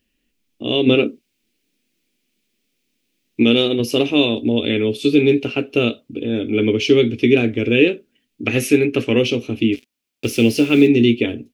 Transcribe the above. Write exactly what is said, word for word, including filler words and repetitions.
اه ما انا ما انا انا الصراحه ما يعني مبسوط ان انت حتى ب- آه، لما بشوفك بتجري على الجرايه بحس ان انت فراشه وخفيف. بس نصيحه مني ليك يعني